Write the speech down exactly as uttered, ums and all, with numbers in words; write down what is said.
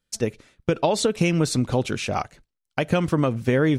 but also came with some culture shock. I come from a very,